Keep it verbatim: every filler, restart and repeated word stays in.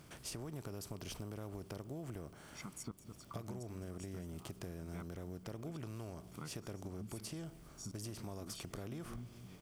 Сегодня, когда смотришь на мировую торговлю, огромное влияние Китая на мировую торговлю, но все торговые пути, здесь Малакский пролив,